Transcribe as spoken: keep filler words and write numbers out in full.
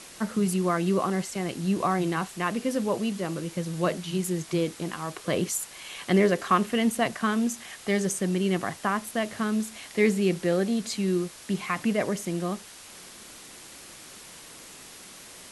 for whose you are, you will understand that you are enough, not because of what we've done, but because of what Jesus did in our place. And there's a confidence that comes. There's a submitting of our thoughts that comes. There's the ability to be happy that we're single.